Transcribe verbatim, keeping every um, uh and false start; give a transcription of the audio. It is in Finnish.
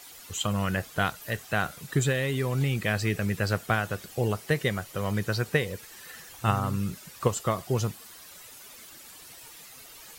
kun sanoin, että, että kyse ei ole niinkään siitä, mitä sä päätät olla tekemättä, vaan mitä sä teet. Mm. Ähm, koska kun sä